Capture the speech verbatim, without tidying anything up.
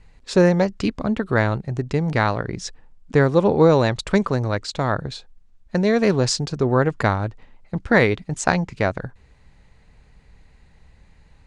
So they met deep underground in the dim galleries, their little oil lamps twinkling like stars, and there they listened to the word of God and prayed and sang together.